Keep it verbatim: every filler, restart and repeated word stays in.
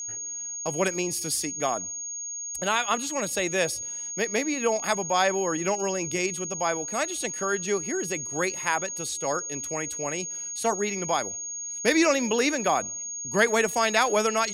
of what it means to seek God. And I, I just want to say this. Maybe you don't have a Bible or you don't really engage with the Bible. Can I just encourage you? Here is a great habit to start in twenty twenty. Start reading the Bible. Maybe you don't even believe in God. Great way to find out whether or not